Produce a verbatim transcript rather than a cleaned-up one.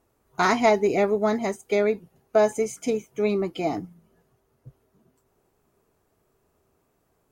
I had the everyone has scary Buzzie's teeth dream again.